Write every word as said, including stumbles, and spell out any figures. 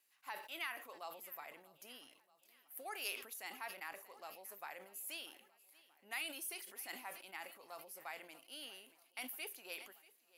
have inadequate levels of vitamin D. forty-eight percent have inadequate levels of vitamin C. ninety-six percent have inadequate levels of vitamin E, and fifty-eight percent